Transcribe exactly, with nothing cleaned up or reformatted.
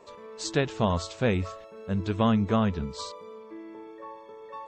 steadfast faith, and divine guidance.